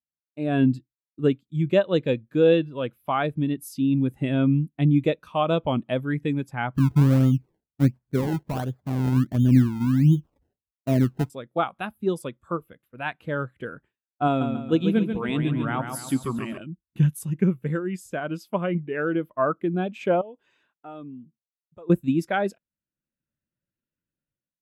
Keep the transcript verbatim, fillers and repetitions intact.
and like you get like a good like five minute scene with him, and you get caught up on everything that's happened to him. Like very satisfying, and then you leave, and it's just like, wow, that feels like perfect for that character. Um, uh, like, like even, even Brandon, Brandon Routh's Superman, Superman gets like a very satisfying narrative arc in that show. Um, but with these guys,